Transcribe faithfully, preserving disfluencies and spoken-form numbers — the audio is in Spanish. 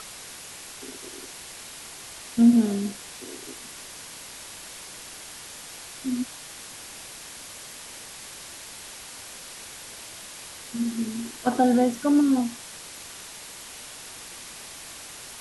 Ujú. Mm. Ujú. O tal vez como